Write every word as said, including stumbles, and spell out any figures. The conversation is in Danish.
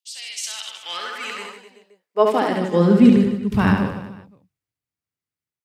Hvorfor er det rødvilde, du peger på?